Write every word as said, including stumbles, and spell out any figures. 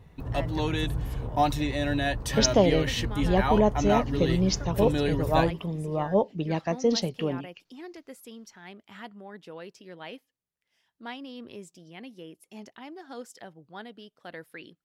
uploaded onto the internet to be able to ship these out. I'm not really familiar with that. Bilakatzen zaituenik. And at the same time, add more joy to your life. My name is Deanna Yates, and I'm the host of Wanna Be Clutter Free,